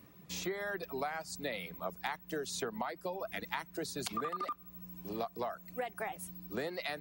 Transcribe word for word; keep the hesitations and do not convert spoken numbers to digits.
Shared last name of actor Sir Michael and actresses Lynn Lark. Redgrave. Lynn and